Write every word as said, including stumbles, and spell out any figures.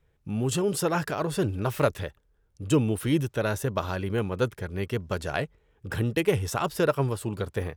مجھے ان صلاح کاروں سے نفرت ہے جو مفید طرح سے بحالی میں مدد کرنے کے بجائے گھنٹے کے حساب سے رقم وصول کرتے ہیں۔